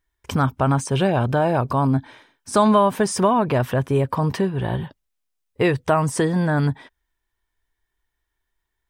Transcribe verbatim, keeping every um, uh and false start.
knapparnas röda ögon som var för svaga för att ge konturer. Utan synen